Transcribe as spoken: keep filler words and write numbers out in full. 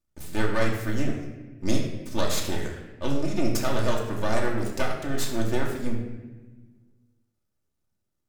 if they're right for you. Meet PlushCare, a leading telehealth provider with doctors who are there for you